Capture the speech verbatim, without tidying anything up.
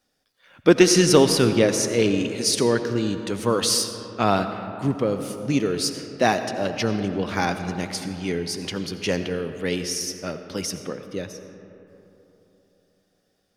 But this is also, yes, a historically diverse uh, group of leaders that uh, Germany will have in the next few years in terms of gender, race, uh, place of birth, yes?